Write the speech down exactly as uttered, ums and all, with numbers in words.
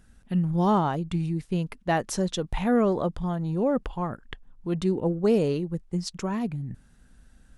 And why do you think that such a peril upon your part would do away with this dragon?"